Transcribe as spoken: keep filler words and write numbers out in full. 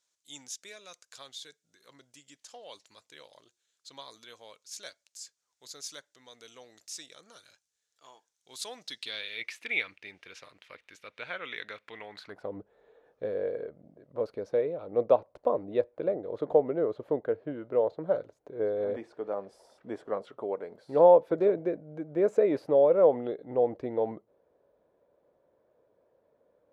inspelat kanske ja, med digitalt material som aldrig har släppts. Och sen släpper man det långt senare. Ja. Och sånt tycker jag är extremt intressant faktiskt. Att det här har legat på någons liksom, eh, vad ska jag säga, någon dattband jättelänge. Och så kommer nu och så funkar det hur bra som helst. Eh, discodans, discodans recordings. Ja, för det, det, det, det säger snarare om någonting om